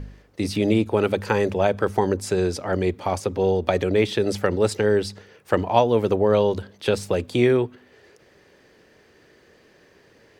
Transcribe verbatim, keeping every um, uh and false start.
These unique, one-of-a-kind live performances are made possible by donations from listeners from all over the world, just like you.